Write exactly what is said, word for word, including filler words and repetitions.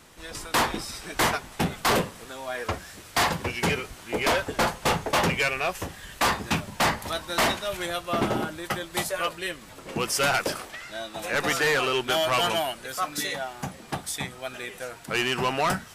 Yes, that is. No iron. Did you get it? Did you get it? You got enough? But uh, you know, we have a little bit problem. What's that? No, no. Every day a little bit no, problem. No, no, there's only uh, oxy, one liter. Oh, you need one more?